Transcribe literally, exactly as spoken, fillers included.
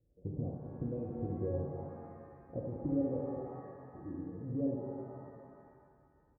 så snabbt som möjligt. Att det spelet hjälp